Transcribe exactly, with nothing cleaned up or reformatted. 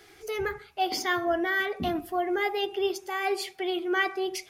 Un sistema hexagonal en forma de cristalls prismàtics